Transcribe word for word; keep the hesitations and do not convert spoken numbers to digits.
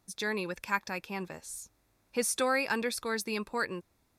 journey with Cacti Canvas. His story underscores the importance